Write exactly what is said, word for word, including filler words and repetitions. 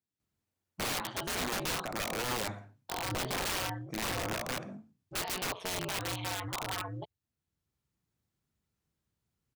Cảm động luôn nhỉ? Ờ, bây giờ là thì cảm động đấy. Mấy cái bộ phim mà mày Hàn họ làm đấy.